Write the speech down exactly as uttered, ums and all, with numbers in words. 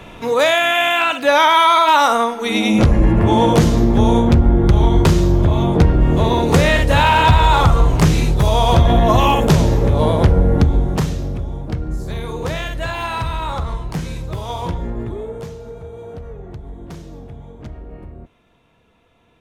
Well down we go, go, go, go, go, way down we go, go, go. Say way down we go.